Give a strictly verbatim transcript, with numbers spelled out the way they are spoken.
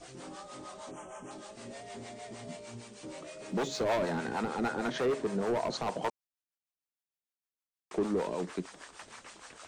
بص اه يعني انا انا انا شايف ان هو اصعب خط كله او في